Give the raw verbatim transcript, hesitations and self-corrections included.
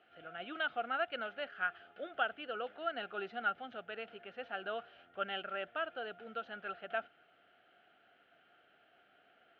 Barcelona. Y una jornada que nos deja un partido loco en el Coliseum Alfonso Pérez y que se saldó con el reparto de puntos entre el Getafe